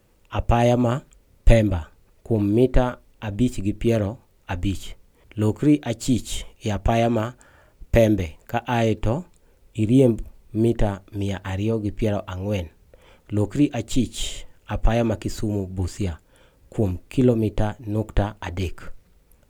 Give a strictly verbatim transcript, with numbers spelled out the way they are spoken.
apaya ma Pemba kuom mita abich gi piero abich. Lokri achich e apaya ma Pembe ka ae to iriemb mita mia ariyo gi piero ang'wen. Lokri achich apaya ma Kisumu Busia kuom kilomita nukta adek.